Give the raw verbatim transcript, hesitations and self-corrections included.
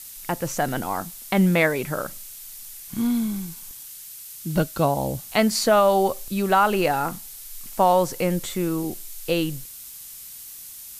at the seminar and married her. The gall. And so Eulalia falls into a